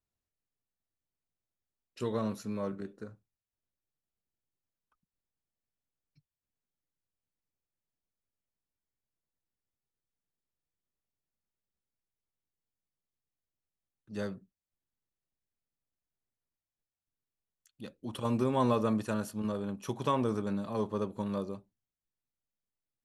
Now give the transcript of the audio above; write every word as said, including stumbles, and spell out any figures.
Çok anlamsız bir mağlubiyetti. Ya, ya utandığım anlardan bir tanesi bunlar benim. Çok utandırdı beni Avrupa'da bu konularda.